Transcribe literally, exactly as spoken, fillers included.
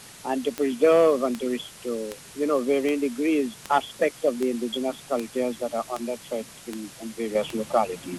and to preserve and to restore, you know, varying degrees, aspects of the indigenous cultures that are under threat in, in various localities.